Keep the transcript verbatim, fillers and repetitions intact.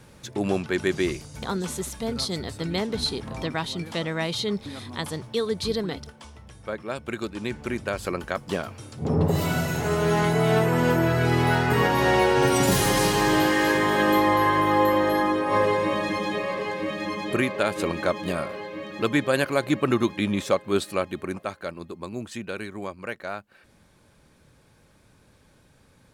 Umum P B B. On the suspension of the membership of the Russian Federation as an illegitimate. Baiklah, berikut ini berita selengkapnya. Berita selengkapnya. Lebih banyak lagi penduduk di New South Wales telah diperintahkan untuk mengungsi dari rumah mereka